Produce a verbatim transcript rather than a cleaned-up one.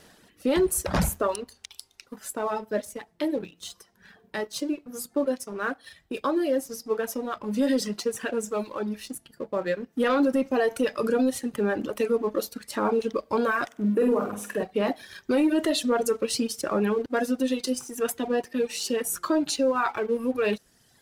Więc stąd powstała wersja Enriched, czyli wzbogacona i ona jest wzbogacona o wiele rzeczy, zaraz Wam o nich wszystkich opowiem. Ja mam do tej palety ogromny sentyment, dlatego po prostu chciałam, żeby ona była na sklepie. No i Wy też bardzo prosiliście o nią. Bardzo dużej części z Was ta paletka już się skończyła, albo w ogóle